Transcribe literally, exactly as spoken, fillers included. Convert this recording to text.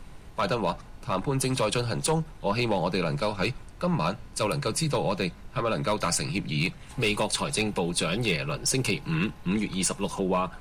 拜登話談判正在進行中，我希望我哋能夠喺今晚就能夠知道我哋係咪能夠達成協議。美國財政部長耶倫星期五五月二十六號話，